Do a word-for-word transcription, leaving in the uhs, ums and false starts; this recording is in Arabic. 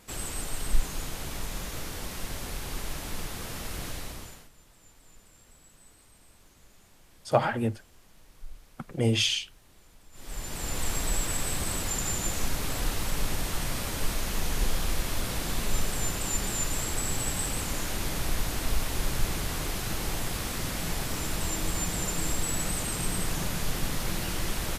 صح كده. ماشي.